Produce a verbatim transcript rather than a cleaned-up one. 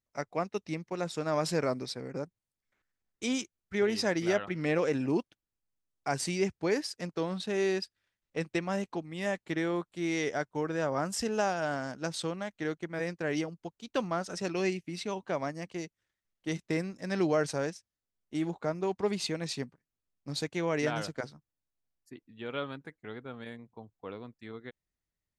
a cuánto tiempo la zona va cerrándose, ¿verdad? Y Sí, priorizaría claro. primero el loot, así después, entonces, en temas de comida, creo que acorde avance la, la zona, creo que me adentraría un poquito más hacia los edificios o cabañas que, que estén en el lugar, ¿sabes? Y buscando provisiones siempre. No sé qué haría en ese Claro. caso. Sí, yo realmente creo que también concuerdo contigo